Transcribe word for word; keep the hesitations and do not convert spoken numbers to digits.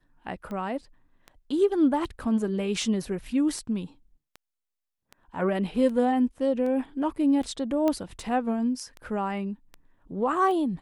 I cried. "Even that consolation is refused me." I ran hither and thither, knocking at the doors of taverns, crying, "Wine!